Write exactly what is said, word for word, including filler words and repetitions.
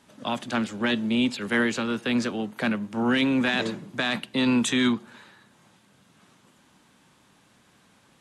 oftentimes red meats or various other things that will kind of bring that back into